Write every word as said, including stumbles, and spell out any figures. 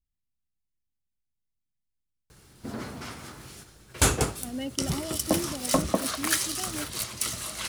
فهماكِ، لأ هو في درجات كتير كده مش